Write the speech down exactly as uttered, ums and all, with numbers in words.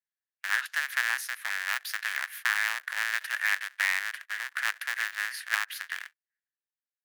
Nach dem Verlassen von Rhapsody of Fire gründete er die Band Luca Turilli's Rhapsody.